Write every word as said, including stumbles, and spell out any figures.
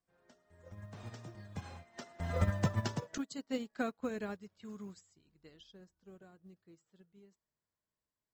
Čućete i kako je raditi u Rusiji, gde je šestoro radnika iz Srbije